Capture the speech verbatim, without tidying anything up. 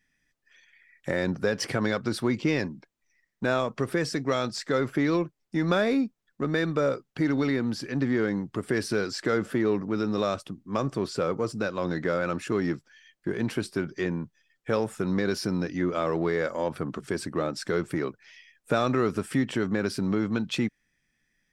And that's coming up this weekend. Now, Professor Grant Schofield, you may remember Peter Williams interviewing Professor Schofield within the last month or so. It wasn't that long ago, and I'm sure you've, if you're interested in health and medicine, that you are aware of him, Professor Grant Schofield, founder of the Future of Medicine movement, chief